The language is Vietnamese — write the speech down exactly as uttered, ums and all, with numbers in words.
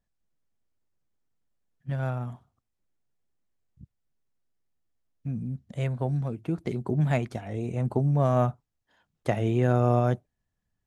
Ờ, ừ, em cũng hồi trước thì em cũng hay chạy, em cũng ờ, chạy ờ,